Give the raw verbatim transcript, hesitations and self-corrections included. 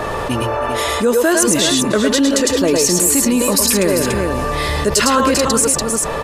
Your first mission originally took place in Sydney, Australia. The target was